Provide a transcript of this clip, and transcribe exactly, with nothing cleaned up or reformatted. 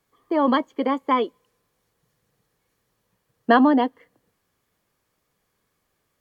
ってお待ちください。まもなく